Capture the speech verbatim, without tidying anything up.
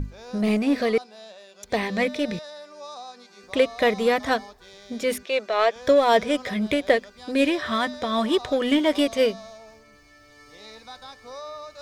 मैंने गलत स्पैमर के भी क्लिक कर दिया था, जिसके बाद तो आधे घंटे तक मेरे हाथ पाँव ही फूलने लगे थे।